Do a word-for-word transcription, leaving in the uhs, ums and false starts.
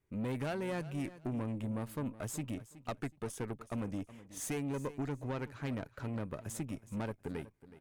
ꯃꯦꯘꯥꯂꯌꯥꯒꯤ ꯎꯃꯪꯒꯤ ꯃꯐꯝ ꯑꯁꯤꯒꯤ ꯑꯄꯤꯛꯄ ꯁꯔꯨꯛ ꯑꯃꯗꯤ ꯁꯦꯡꯂꯕ ꯎꯔꯛ ꯋꯥꯔꯛ ꯍꯥꯏꯅ ꯈꯪꯅꯕ ꯑꯁꯤꯒꯤ ꯃꯔꯛꯇ ꯂꯩ꯫